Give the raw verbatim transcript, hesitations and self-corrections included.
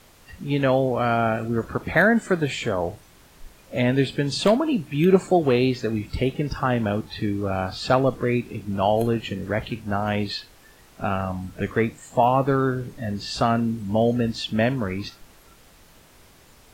you know, uh, we were preparing for the show, and there's been so many beautiful ways that we've taken time out to uh, celebrate, acknowledge, and recognize um, the great father and son moments, memories